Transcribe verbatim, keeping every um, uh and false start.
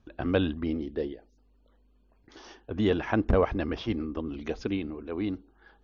الأمل بين يديا. هذه اللي حنتها واحنا ماشيين من ضمن القصرين ولا وين